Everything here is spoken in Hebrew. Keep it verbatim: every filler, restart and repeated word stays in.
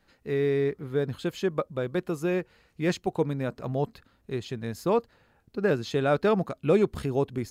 ואני חושב שבהיבט הזה יש פה כל מיני התאמות שנעשות. אתה יודע, זו שאלה יותר עמוקה. לא יהיו בחירות בישראל.